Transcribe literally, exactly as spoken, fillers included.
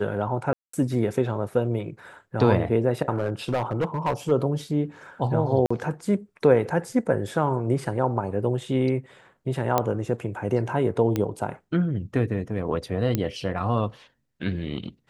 然后它四季也非常的分明，然后你可以在厦门吃到很多很好吃的东西，然后它基对它基本上你想要买的东西，你想要的那些品牌店，它也都有在。嗯，对对对，我觉得也是。然后，嗯，